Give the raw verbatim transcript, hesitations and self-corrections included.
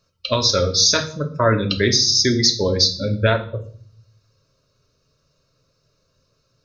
Also, Seth MacFarlane based Stewie's voice on that of